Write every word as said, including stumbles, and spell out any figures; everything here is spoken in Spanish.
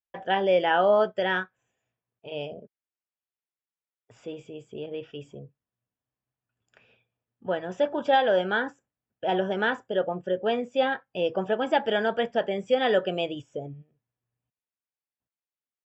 atrás de la otra. Eh, sí, sí, sí, es difícil. Bueno, sé escuchar a lo demás, a los demás, pero con frecuencia, eh, con frecuencia, pero no presto atención a lo que me dicen.